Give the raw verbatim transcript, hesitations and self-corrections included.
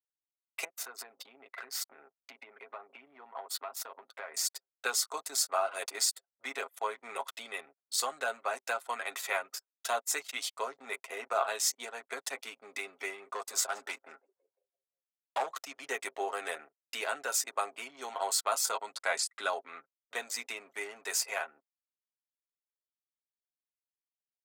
Ketzer sind jene Christen, die dem Evangelium aus Wasser und Geist, das Gottes Wahrheit ist, weder folgen noch dienen, sondern weit davon entfernt, tatsächlich goldene Kälber als ihre Götter gegen den Willen Gottes anbeten. Auch die Wiedergeborenen, die an das Evangelium aus Wasser und Geist glauben, wenn sie den Willen des Herrn